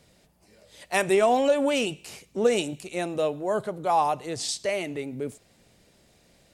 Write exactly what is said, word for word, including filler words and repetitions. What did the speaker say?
And the only weak link in the work of God is standing before.